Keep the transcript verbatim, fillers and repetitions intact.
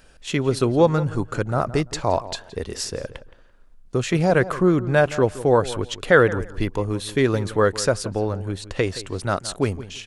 She was a woman who could not be taught, it is said, though she had a crude natural force which carried with people whose feelings were accessible and whose taste was not squeamish.